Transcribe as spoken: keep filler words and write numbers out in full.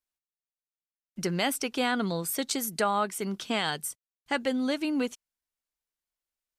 Domestic animals such as dogs and cats have been living with